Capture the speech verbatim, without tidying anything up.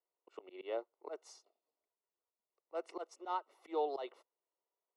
social media. Let's let's let's not feel like